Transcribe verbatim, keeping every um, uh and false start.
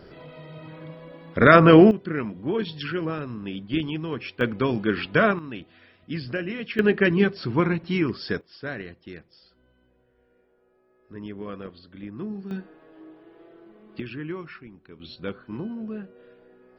Рано утром гость желанный, день и ночь так долго жданный, издалече, наконец, воротился царь-отец. На него она взглянула, тяжелешенько вздохнула,